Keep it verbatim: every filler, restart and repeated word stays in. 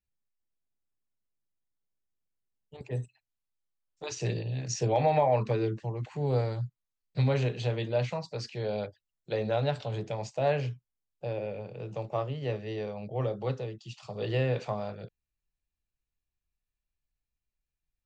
Ok. Ouais, c'est, c'est vraiment marrant le paddle pour le coup. euh, Moi, j'ai- j'avais de la chance parce que euh, l'année dernière, quand j'étais en stage euh, dans Paris, il y avait euh, en gros la boîte avec qui je travaillais, enfin